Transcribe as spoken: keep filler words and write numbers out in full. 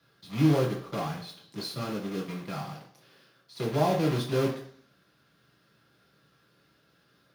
You are the Christ, the Son of the living God. So while there was no